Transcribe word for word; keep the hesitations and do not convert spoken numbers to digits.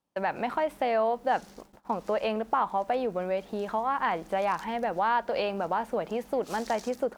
แบบไม่ค่อยเซลฟ์แบบของตัวเองหรือเปล่าเขาไปอยู่บนเวทีเขาก็อาจจะอยากให้แบบว่าตัวเองแบบว่าสวยที่สุดมั่นใจที่สุด